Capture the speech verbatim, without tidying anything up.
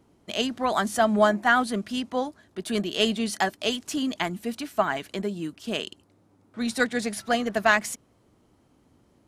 In April on some one thousand people between the ages of eighteen and fifty-five in the U K. Researchers explained that the vaccine